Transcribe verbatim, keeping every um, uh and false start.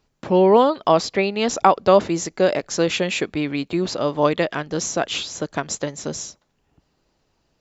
prolonged or strenuous outdoor physical exertion should be reduced or avoided under such circumstances